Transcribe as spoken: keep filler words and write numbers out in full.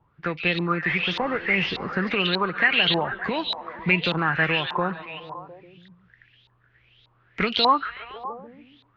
Per il Movimento cinque Stelle eh, saluto l'onorevole Carla Ruocco. Bentornata Ruocco. Pronto?